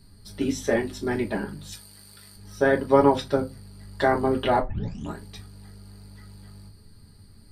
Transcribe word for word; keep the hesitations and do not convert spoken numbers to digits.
these scents many times, said one of the camel driver movement.